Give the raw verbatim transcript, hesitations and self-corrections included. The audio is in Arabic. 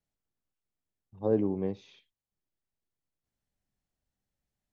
حلو ماشي.